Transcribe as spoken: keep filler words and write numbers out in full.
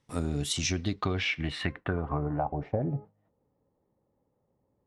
Euh, si je décoche les secteurs euh, La Rochelle,